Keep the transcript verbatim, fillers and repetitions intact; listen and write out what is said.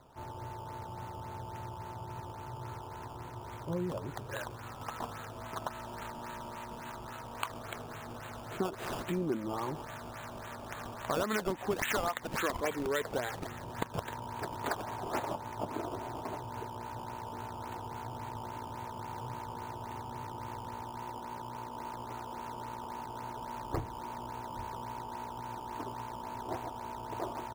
Oh yeah, look at that. It's not steaming though. Alright, I'm gonna go quick shut off the truck. I'll be right back.